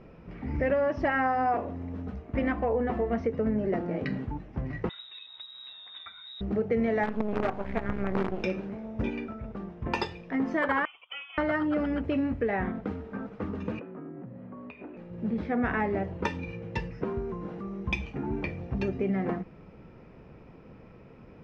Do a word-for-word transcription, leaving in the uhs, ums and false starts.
Pero sa pinakauna ko kasi itong nilagay. Buti nila hiniwa ko siya ng maliliit. Ang sarap lang yung timpla. Hindi siya maalat. Buti na lang.